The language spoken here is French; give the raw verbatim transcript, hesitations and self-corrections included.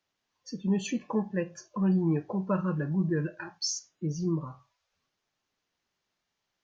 C'est une suite complète en ligne comparable à Google Apps et Zimbra.